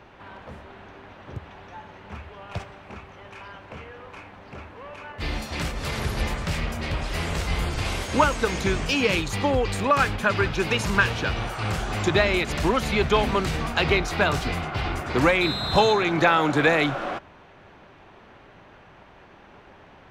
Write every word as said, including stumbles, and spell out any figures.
Welcome to E A Sports live coverage of this matchup. Today it's Borussia Dortmund against Belgium. The rain pouring down today.